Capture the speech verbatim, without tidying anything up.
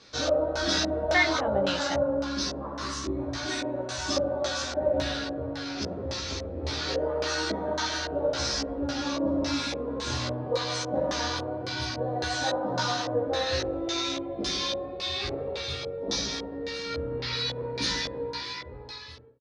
Turn combination.